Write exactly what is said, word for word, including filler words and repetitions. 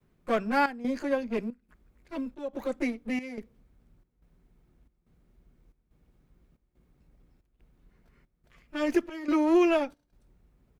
ก่อนหน้านี้ก็ยังเห็นทำตัวปกติดีนายจะไปรู้ล่ะ